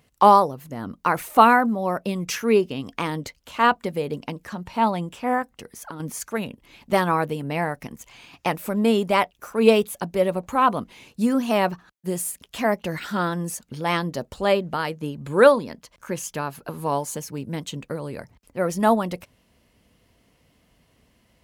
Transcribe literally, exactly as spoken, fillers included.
All of them are far more intriguing and captivating and compelling characters on screen than are the Americans. And for me, that creates a bit of a problem. You have this character, Hans Landa, played by the brilliant Christoph Waltz, as we mentioned earlier. There was no one to